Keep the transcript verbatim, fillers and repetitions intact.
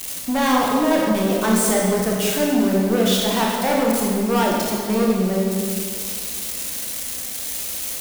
Now, let me, I said with a trembling wish to have everything right in naming them.